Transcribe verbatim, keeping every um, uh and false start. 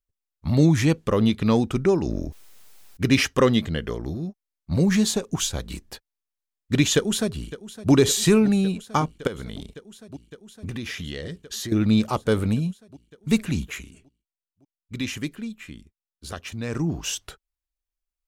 Může proniknout dolů. Když pronikne dolů, může se usadit. Když se usadí, bude silný a pevný. Když je silný a pevný, vyklíčí. Když vyklíčí, začne růst.